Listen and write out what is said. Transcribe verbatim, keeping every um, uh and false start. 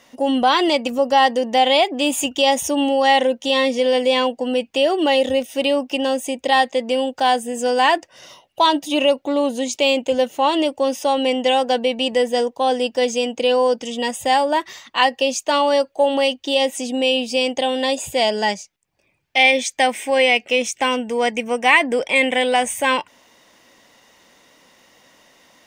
Kumbane, advogado da rede, disse que assume o erro que Ângela Leão cometeu, mas referiu que não se trata de um caso isolado. Quantos reclusos têm telefone e consomem droga, bebidas alcoólicas, entre outros, na cela? A questão é como é que esses meios entram nas celas. Esta foi a questão do advogado em relação